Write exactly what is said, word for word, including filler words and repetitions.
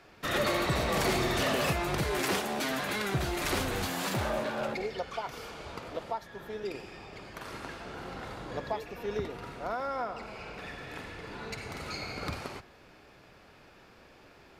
Ini lepas, lepas to filling, lepas to filling. Ah.